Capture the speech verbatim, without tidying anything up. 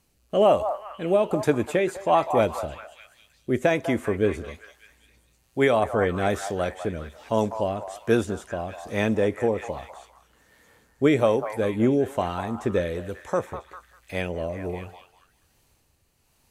Hello, and welcome to the Chase Clock website. We thank you for visiting. We offer a nice selection of home clocks, business clocks, and decor clocks. We hope that you will find today the perfect analog or